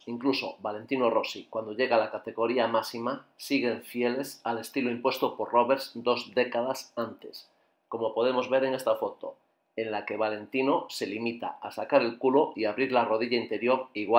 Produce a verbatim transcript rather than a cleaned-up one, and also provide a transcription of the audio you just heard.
Incluso Valentino Rossi, cuando llega a la categoría máxima, siguen fieles al estilo impuesto por Roberts dos décadas antes, como podemos ver en esta foto, en la que Valentino se limita a sacar el culo y abrir la rodilla interior igual